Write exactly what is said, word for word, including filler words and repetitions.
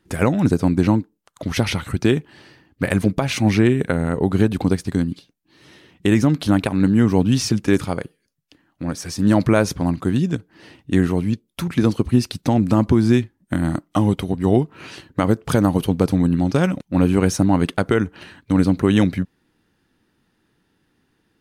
talents, les attentes des gens qu'on cherche à recruter, bah, elles vont pas changer euh, au gré du contexte économique. Et l'exemple qui l'incarne le mieux aujourd'hui, c'est le télétravail. Bon, ça s'est mis en place pendant le Covid, et aujourd'hui, toutes les entreprises qui tentent d'imposer euh, un retour au bureau, bah, en fait, prennent un retour de bâton monumental. On l'a vu récemment avec Apple, dont les employés ont pu